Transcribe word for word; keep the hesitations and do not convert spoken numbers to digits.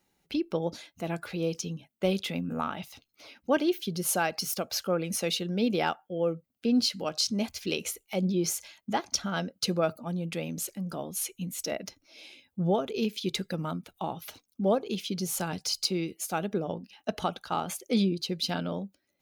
people that are creating their dream life. What if you decide to stop scrolling social media or binge watch Netflix and use that time to work on your dreams and goals instead? What if you took a month off? What if you decide to start a blog, a podcast, a YouTube channel,